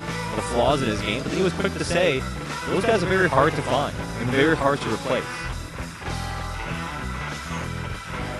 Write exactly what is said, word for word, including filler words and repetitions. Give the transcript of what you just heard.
the flaws in his game, but then he was quick to say, those guys are very hard to find and very hard to replace.